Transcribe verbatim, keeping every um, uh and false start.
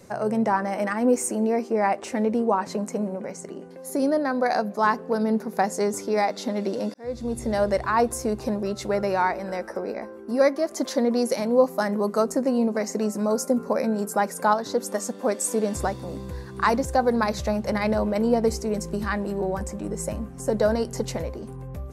Ogundana, and I'm a senior here at Trinity Washington University. Seeing the number of Black women professors here at Trinity encouraged me to know that I too can reach where they are in their career. Your gift to Trinity's annual fund will go to the university's most important needs, like scholarships that support students like me. I discovered my strength, and I know many other students behind me will want to do the same. So donate to Trinity.